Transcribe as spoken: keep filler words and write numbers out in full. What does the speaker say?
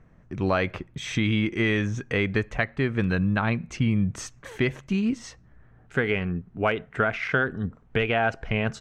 like she is a detective in the nineteen fifties. Friggin' white dress shirt and big ass pants.